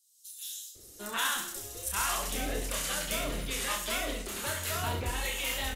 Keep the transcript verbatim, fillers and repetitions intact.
Ah, how cute, let's go, let's go, let's go, let's go. I gotta get that.